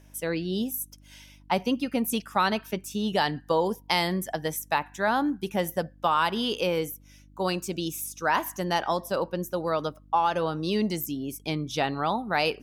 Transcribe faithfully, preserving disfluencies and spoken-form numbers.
or yeast. I think you can see chronic fatigue on both ends of the spectrum because the body is going to be stressed, and that also opens the world of autoimmune disease in general, right?